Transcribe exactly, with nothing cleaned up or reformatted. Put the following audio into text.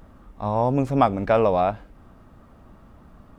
อ๋อมึงสมัครเหมือนกันเหรอวะ